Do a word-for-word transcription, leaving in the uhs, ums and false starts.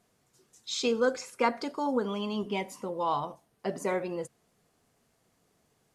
She looked skeptical when leaning against the wall, observing the